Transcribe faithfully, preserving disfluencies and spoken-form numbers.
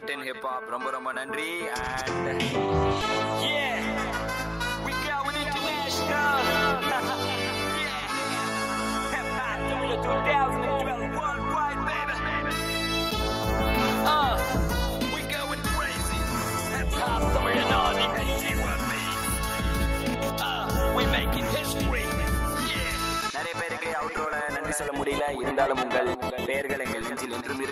Ten Hip Hop ரொம்ப ரொம்ப நன்றி and yeah we go with international yeah Hip Hop twenty twelve worldwide baby uh we going crazy Hip Hop twenty twelve and G one B uh we making history yeah நிறைய பேருக்கு அவுட்ரோல நன்றி சொல்ல முடியல இருந்தாலும் உங்கள் பெயர்கள் எங்கள் நெஞ்சில் என்றும்